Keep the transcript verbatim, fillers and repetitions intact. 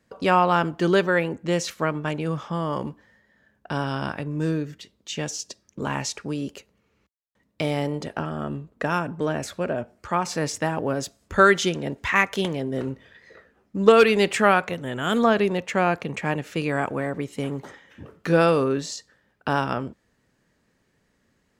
Y'all, I'm delivering this from my new home. Uh, I moved just last week. And um, God bless, what a process that was. Purging and packing and then loading the truck and then unloading the truck and trying to figure out where everything goes. Um,